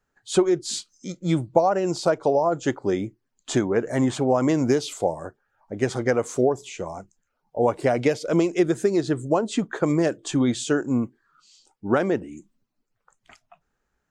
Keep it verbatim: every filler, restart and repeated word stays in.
So it's, you've bought in psychologically to it, and you say, well, I'm in this far. I guess I'll get a fourth shot. Oh, okay, I guess, I mean, the thing is, if once you commit to a certain remedy,